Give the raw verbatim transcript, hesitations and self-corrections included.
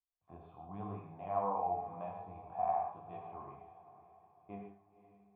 this really narrow, messy path to victory. If